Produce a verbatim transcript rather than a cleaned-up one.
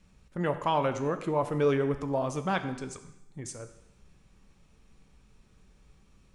From your college work, you are familiar with the laws of magnetism, he said.